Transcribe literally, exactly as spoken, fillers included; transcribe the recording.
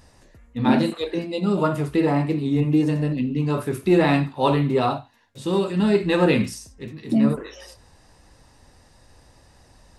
Imagine getting, you know, one hundred fifty rank in E N Ds and then ending up fifty rank all India. So, you know, it never ends. It, it never Yes. ends.